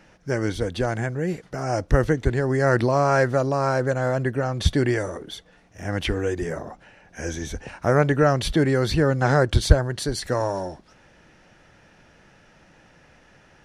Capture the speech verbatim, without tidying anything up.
That was uh, John Henry. Uh, perfect. And here we are live, uh, live in our underground studios. Amateur radio, as he said. Our underground studios here in the heart of San Francisco.